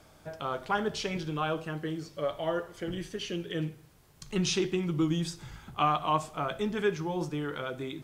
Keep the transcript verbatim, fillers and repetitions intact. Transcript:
uh, climate change denial campaigns uh, are fairly efficient in, in shaping the beliefs uh, of uh, individuals. They're, uh, they